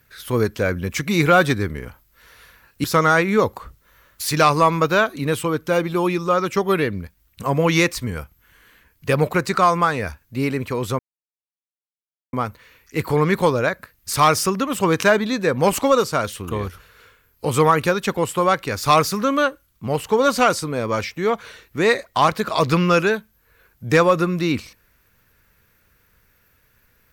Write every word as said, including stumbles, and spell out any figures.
Sovyetler Birliği. Çünkü ihraç edemiyor. İç sanayi yok. Silahlanmada yine Sovyetler Birliği o yıllarda çok önemli. Ama o yetmiyor. Demokratik Almanya diyelim ki o zaman ekonomik olarak sarsıldı mı Sovyetler Birliği de Moskova'da sarsılıyor. Doğru. O zamanki adı Çekoslovakya. Sarsıldı mı Moskova'da sarsılmaya başlıyor ve artık adımları dev adım değil.